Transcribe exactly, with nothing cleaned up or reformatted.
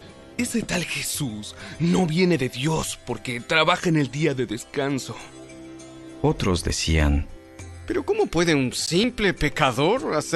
Ese tal Jesús no viene de Dios porque trabaja en el día de descanso. Otros decían: ¿pero cómo puede un simple pecador hacer